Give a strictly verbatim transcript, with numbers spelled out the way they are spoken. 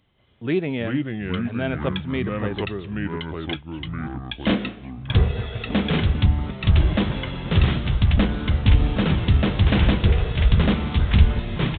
leading in, leading in and then it's up to me to play the groove.